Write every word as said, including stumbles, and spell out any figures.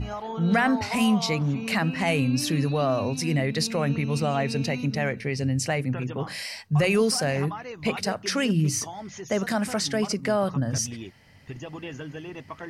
rampaging campaigns through the world, you know, destroying people's lives and taking territories and enslaving people, they also picked up trees. They were kind of frustrated gardeners.